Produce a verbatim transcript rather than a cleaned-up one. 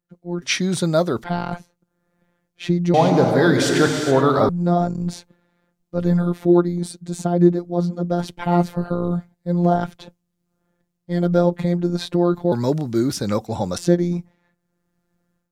or choose another path. She joined a very strict order of nuns, but in her forties decided it wasn't the best path for her and left. Annabelle came to the StoryCorps mobile booth in Oklahoma City